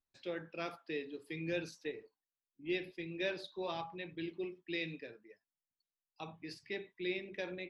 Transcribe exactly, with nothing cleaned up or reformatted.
और ट्रफ थे, जो फिंगर्स थे, ये फिंगर्स को आपने बिल्कुल प्लेन कर दिया। अब इसके प्लेन करने